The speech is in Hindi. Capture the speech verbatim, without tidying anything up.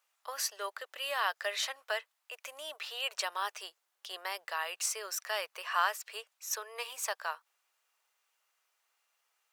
उस लोकप्रिय आकर्षण पर इतनी भीड़ जमा थी कि मैं गाइड से उसका इतिहास भी सुन नहीं सका।